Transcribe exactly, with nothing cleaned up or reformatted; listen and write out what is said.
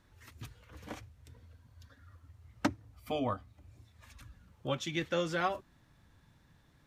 Four. Once you get those out,